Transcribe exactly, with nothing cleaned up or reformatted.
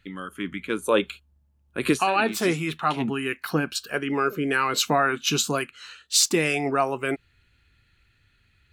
Murphy because, like, like I said, oh, I'd say he's probably can... eclipsed Eddie Murphy now as far as just like staying relevant.